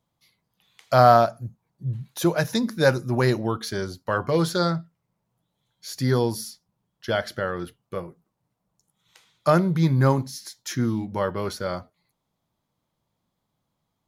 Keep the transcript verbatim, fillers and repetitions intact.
Uh, so I think that the way it works is Barbossa steals Jack Sparrow's boat. Unbeknownst to Barbossa,